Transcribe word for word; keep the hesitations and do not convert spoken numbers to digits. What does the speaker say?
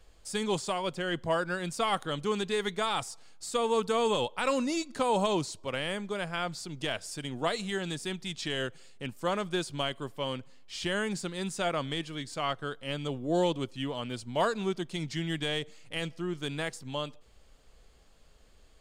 Single solitary partner in soccer. I'm doing the David Goss solo dolo. I don't need co-hosts, but I am going to have some guests sitting right here in this empty chair in front of this microphone, sharing some insight on Major League Soccer and the world with you on this Martin Luther King Junior Day and through the next month.